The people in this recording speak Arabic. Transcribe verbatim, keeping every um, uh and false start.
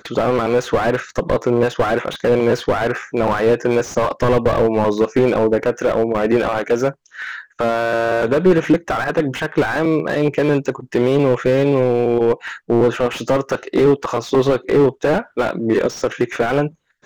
بتتعامل مع الناس وعارف طبقات الناس وعارف اشكال الناس وعارف نوعيات الناس سواء طلبه او موظفين او دكاتره او معيدين او هكذا. فده بيرفلكت على حياتك بشكل عام ايا كان انت كنت مين وفين و... وشطارتك ايه وتخصصك ايه وبتاع، لا بيأثر فيك فعلا.